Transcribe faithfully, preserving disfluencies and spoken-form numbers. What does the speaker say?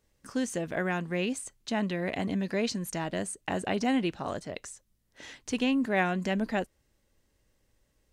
inclusive around race, gender, and immigration status as identity politics. To gain ground, Democrats